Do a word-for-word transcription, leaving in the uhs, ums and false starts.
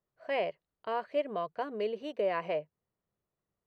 खैर, आख़िर मौका मिल ही गया है।